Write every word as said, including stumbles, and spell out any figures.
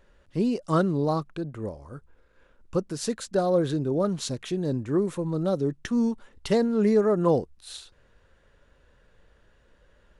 He unlocked a drawer, put the six dollars into one section, and drew from another two ten-lira notes.